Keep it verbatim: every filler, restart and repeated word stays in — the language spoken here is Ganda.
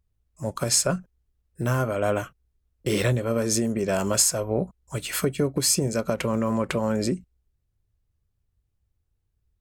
Mukasa n'abalala era ne babazimbira amasabo mu kifo ky'okusinza Katonda Omutonzi